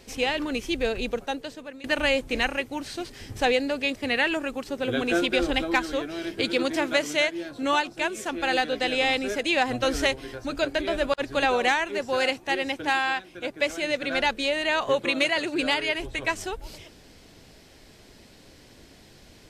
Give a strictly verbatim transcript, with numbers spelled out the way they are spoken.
del municipio y por tanto eso permite redestinar recursos sabiendo que en general los recursos de los municipios son escasos y que muchas veces no alcanzan para la totalidad de iniciativas. Entonces muy contentos de poder colaborar, de poder estar en esta especie de primera piedra o primera luminaria en este caso.